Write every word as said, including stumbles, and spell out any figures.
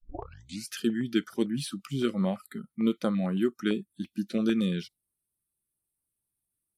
distribue des produits sous plusieurs marques, notamment Yoplait et Python des Neiges.